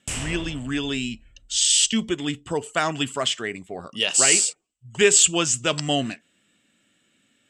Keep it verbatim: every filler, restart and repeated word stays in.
really, really stupidly, profoundly frustrating for her. Yes. Right? This was the moment.